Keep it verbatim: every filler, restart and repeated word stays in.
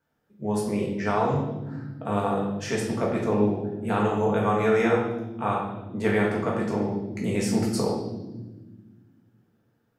ôsmy žalm, šiestú kapitolu Jánovho evanjelia a deviatu kapitolu knihy Sudcov.